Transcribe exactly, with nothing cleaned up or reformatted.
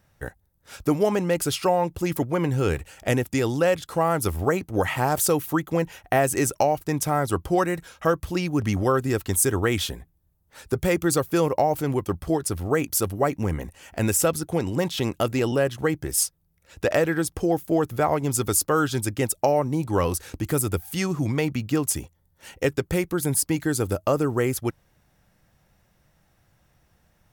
The woman makes a strong plea for womanhood, and if the alleged crimes of rape were half so frequent as is oftentimes reported, her plea would be worthy of consideration. The papers are filled often with reports of rapes of white women and the subsequent lynching of the alleged rapists. The editors pour forth volumes of aspersions against all Negroes because of the few who may be guilty. If the papers and speakers of the other race would